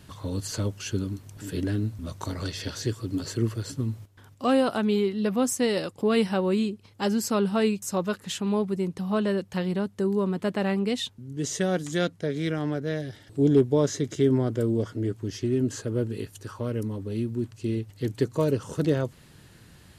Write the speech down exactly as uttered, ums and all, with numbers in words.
خود سوق شدم فعلا و کارهای شخصی خود مصروف هستم. آیا امی لباس قوای هوایی از او سالهای سابق که شما بودین تا حال تغییرات در او آمده در رنگش؟ بسیار زیاد تغییر آمده. او لباسی که ما در او وقت می پوشیدیم سبب افتخار ما به این بود که ابتکار خود